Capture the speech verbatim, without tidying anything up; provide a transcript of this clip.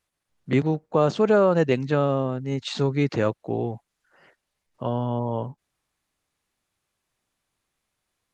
미국과 소련의 냉전이 지속이 되었고, 어,